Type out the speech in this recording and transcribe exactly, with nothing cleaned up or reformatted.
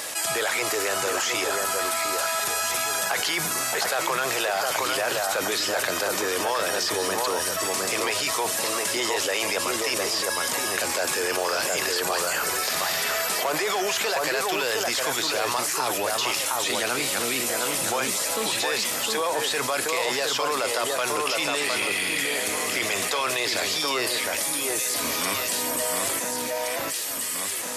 de la gente de Andalucía. Aquí está con Ángela Aguilar, tal vez la cantante de moda en este momento en México, y ella es la India Martínez, cantante de moda en España. Juan Diego, busque la carátula del disco que se llama Aguachile. Sí, ya la vi, ya la vi. Bueno, ustedes, usted va a observar que a ella solo la tapan los chiles, pimentones, ajíes.